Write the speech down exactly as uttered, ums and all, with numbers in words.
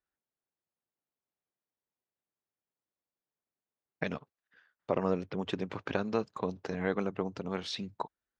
Bueno, para no darte mucho tiempo esperando, continuaré con la pregunta número cinco.